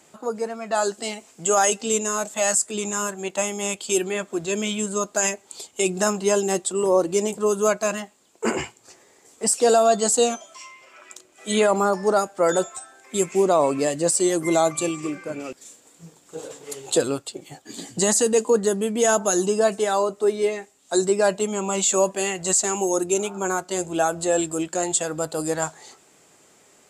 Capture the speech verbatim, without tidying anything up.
वगैरह में डालते हैं, जो आई क्लीनर, फेस क्लीनर, मिठाई में, खीर में, पूजे में यूज़ होता है। एकदम real natural organic rose water है। इसके अलावा जैसे ये हमारा पूरा प्रोडक्ट ये पूरा हो गया। जैसे ये गुलाब जल, गुलकंद, चलो ठीक है। जैसे देखो जब भी आप हल्दी घाटी आओ तो ये हल्दी घाटी में हमारी शॉप है। जैसे हम ऑर्गेनिक बनाते हैं गुलाब जल, गुलकंद, शरबत वगैरह।